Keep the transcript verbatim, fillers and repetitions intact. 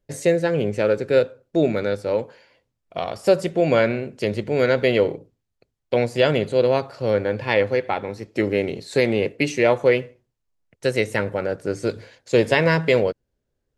线上营销的这个部门的时候，呃，设计部门、剪辑部门那边有东西要你做的话，可能他也会把东西丢给你，所以你也必须要会这些相关的知识。所以在那边我